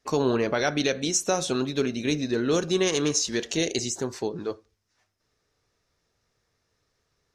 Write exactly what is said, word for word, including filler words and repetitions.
Comune, pagabili a vista, sono titoli di credito dell'ordine emessi perché esiste un fondo.